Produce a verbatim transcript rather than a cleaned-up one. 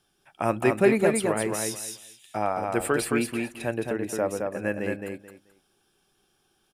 Um, they um, played they against, played against Rice, Rice uh, uh, the first, the first week, week ten to thirty-seven, and then they, and then they